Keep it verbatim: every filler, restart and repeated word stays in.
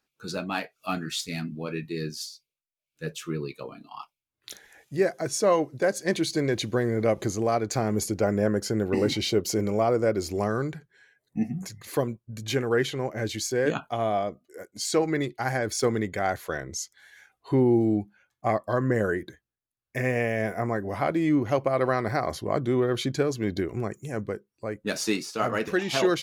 because I might understand what it is that's really going on. Yeah, so that's interesting that you bring it up, because a lot of time it's the dynamics in the relationships, and a lot of that is learned mm-hmm. from the generational, as you said. Yeah. Uh, so many, I have so many guy friends who are, are married, and I'm like, well, how do you help out around the house? Well, I do whatever she tells me to do. I'm like, yeah, but like, yeah, see, start I'm right pretty there. sure,